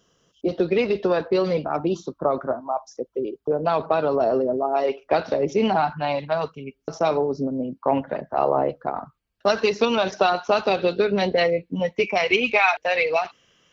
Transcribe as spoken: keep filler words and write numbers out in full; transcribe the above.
ja tu gribi, tu vari pilnībā visu programmu apskatīt, jo nav paralēlie laiki. Katrai zinātnē ir veltīta savu uzmanību konkrētā laikā. Latvijas Universitātes atvērto durvju nedēļa ne tikai Rīgā, bet arī Latvijā.